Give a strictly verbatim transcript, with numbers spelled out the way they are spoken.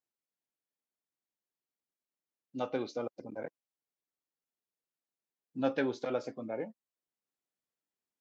¿No te gustó la secundaria? ¿No te gustó la secundaria?